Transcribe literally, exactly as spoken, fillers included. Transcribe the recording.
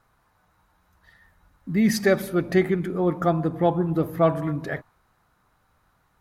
These steps were taken to overcome the problems of fraudulent activity.